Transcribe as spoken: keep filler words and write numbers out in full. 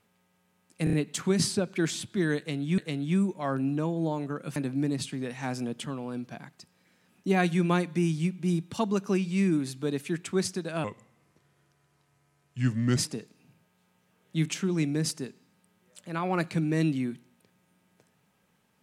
And it twists up your spirit, and you and you are no longer a kind of ministry that has an eternal impact. Yeah, you might be you be publicly used, but if you're twisted up, you've missed it. You've truly missed it. And I want to commend you